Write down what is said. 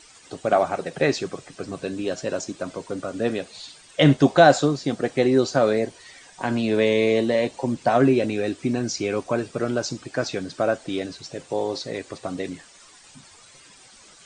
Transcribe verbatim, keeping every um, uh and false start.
esto fuera a bajar de precio, porque pues no tendría a ser así tampoco en pandemia. En tu caso, siempre he querido saber a nivel eh, contable y a nivel financiero, ¿cuáles fueron las implicaciones para ti en esos tiempos eh, post pandemia?